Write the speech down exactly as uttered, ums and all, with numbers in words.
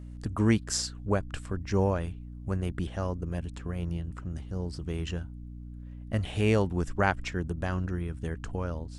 The Greeks wept for joy when they beheld the Mediterranean from the hills of Asia, and hailed with rapture the boundary of their toils.